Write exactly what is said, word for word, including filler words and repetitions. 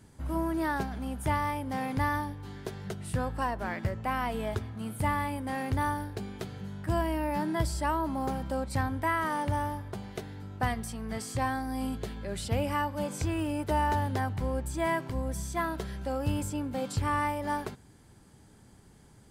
姑娘你在哪儿呢？说快板的大爷你在哪儿呢？膈应人的小魔都长大了，半情的乡音有谁还会记得？那古街故乡都已经被拆了。